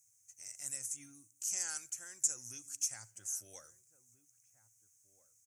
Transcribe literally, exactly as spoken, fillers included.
And if you can, turn to Luke chapter four.